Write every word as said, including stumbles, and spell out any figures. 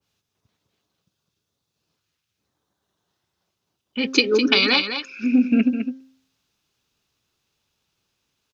Ê, chị cũng thế đấy.